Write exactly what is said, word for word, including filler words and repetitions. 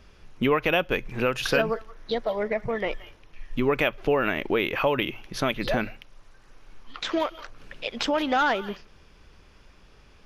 You work at Epic, is that what you said? I work, yep, I work at Fortnite. You work at Fortnite. Wait, how old are you? You sound like you're yep. ten. Tw twenty-nine.